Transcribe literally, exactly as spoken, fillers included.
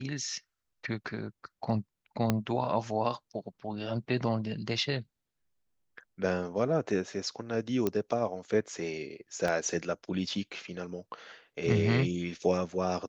skills que, que, qu'on, qu'on doit avoir pour, pour grimper dans l'échelle. Ben voilà, t'es- c'est ce qu'on a dit au départ. En fait, c'est ça, c'est de la politique finalement. Et Mhm. il faut avoir